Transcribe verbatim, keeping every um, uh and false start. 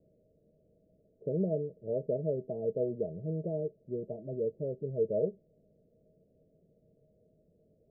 請問我想去大埔仁興街，要搭乜嘢車先去到？